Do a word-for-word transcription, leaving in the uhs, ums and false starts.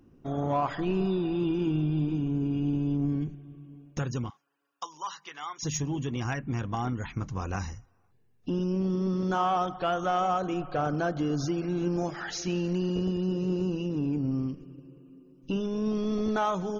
तर्जमा। अल्लाह के नाम से शुरू जो निहायत मेहरबान रहमत वाला है। इन्ना कज़ालिका नजज़िल मुहसिनीन इन्नहु